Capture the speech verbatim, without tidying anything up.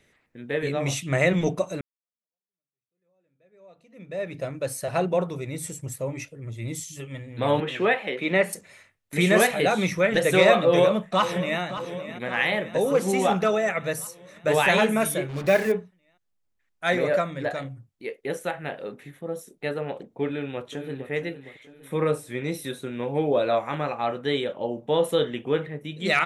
امبابي طبعا. مش، ما هي المق... امبابي هو اكيد امبابي تمام، بس هل برضه فينيسيوس مستواه مش حلو؟ مش فينيسيوس من ما هو مش من في وحش. ناس، في مش ناس لا مش وحش وحش، ده بس هو جامد، ده هو جامد طحن يعني. ما انا عارف بس هو السيزون هو ده واقع بس. هو بس هل عايز مثلا ي... مدرب؟ ما ايوه ي... كمل لا كمل. ي- يس احنا في فرص كذا م... كل الماتشات اللي فاتت فرص فينيسيوس ان هو لو عمل عرضية او باصة الاجوان يا هتيجي.